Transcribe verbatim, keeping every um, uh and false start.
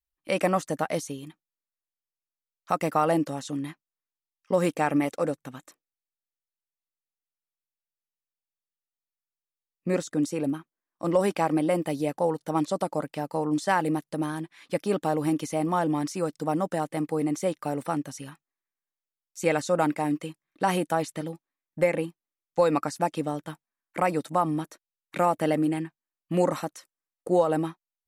eikä nosteta esiin. Hakekaa lentoasunne. Lohikäärmeet odottavat. Myrskyn silmä on lohikäärmen lentäjiä kouluttavan sotakorkeakoulun säälimättömään ja kilpailuhenkiseen maailmaan sijoittuva nopeatempoinen seikkailufantasia. Siellä sodankäynti, lähitaistelu, veri, voimakas väkivalta, rajut vammat, raateleminen, murhat, kuolema,